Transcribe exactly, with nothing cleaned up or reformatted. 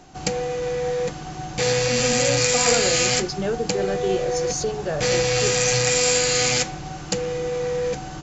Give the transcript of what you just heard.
In the years following, his notability as a singer increased.